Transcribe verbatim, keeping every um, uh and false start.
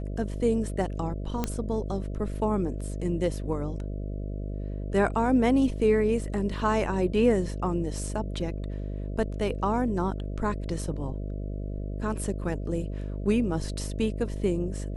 of things that are possible of performance in this world. There are many theories and high ideas on this subject, but they are not practicable. Consequently, we must speak of things